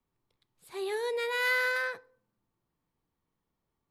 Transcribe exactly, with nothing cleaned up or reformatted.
さようなら。